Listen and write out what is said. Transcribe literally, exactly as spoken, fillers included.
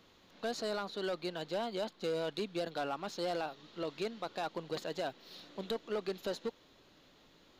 Oke, saya langsung login aja ya. Jadi biar nggak lama saya login pakai akun Guys aja. Untuk login Facebook